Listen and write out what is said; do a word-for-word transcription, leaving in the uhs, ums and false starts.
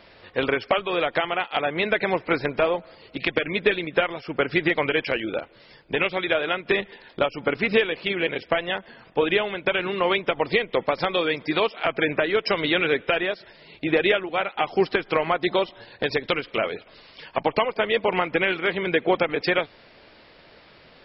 el respaldo de la Cámara a la enmienda que hemos presentado y que permite limitar la superficie con derecho a ayuda. De no salir adelante, la superficie elegible en España podría aumentar en un noventa por ciento, pasando de veintidós a treinta y ocho millones de hectáreas y daría lugar a ajustes traumáticos en sectores claves. Apostamos también por mantener el régimen de cuotas lecheras